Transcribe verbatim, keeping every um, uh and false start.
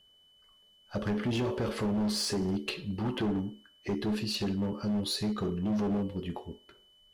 Après plusieurs performances scéniques, Bootaloo est officiellement annoncé comme nouveau membre du groupe.